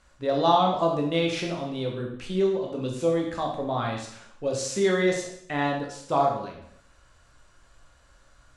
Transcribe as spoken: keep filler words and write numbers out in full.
The alarm of the nation on the repeal of the Missouri Compromise was serious and startling.